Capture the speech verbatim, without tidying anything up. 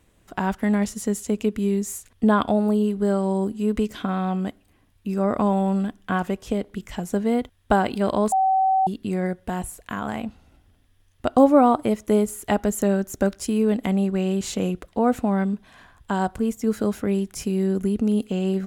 After narcissistic abuse, not only will you become your own advocate because of it, but you'll also be your best ally. But overall, if this episode spoke to you in any way, shape, or form, uh, please do feel free to leave me a